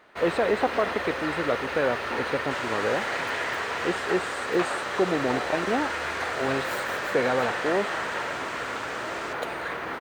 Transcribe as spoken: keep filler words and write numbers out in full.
Esa, esa parte que tú dices, la ruta de la experta en primavera, ¿es, es, es como montaña o es pegado a la costa?